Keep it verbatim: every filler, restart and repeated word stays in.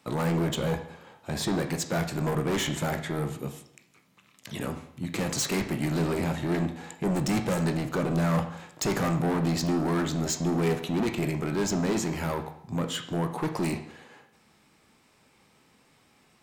language. I, I assume that gets back to the motivation factor of, of, you know, you can't escape it. You literally have, you're in, in the deep end and you've got to now take on board these new words and this new way of communicating. But it is amazing how much more quickly